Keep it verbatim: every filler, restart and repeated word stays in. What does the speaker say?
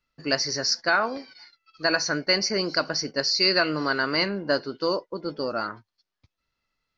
si s'escau de la sentència d'incapacitació i del nomenament de tutor o tutora.